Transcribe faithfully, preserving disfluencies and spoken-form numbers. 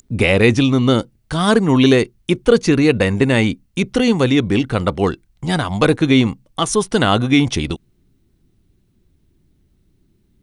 ഗാരേജിൽ നിന്ന് കാറിനുള്ളിലെ ഇത്ര ചെറിയ ഡെന്റിനായി ഇത്രയും വലിയ ബിൽ കണ്ടപ്പോൾ ഞാൻ അമ്പരക്കുകയും അസ്വസ്ഥനാകുകയും ചെയ്തു.